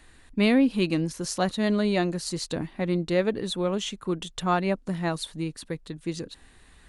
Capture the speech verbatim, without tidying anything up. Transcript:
Mary Higgins, the slatternly younger sister, had endeavoured as well as she could to tidy up the house for the expected visit.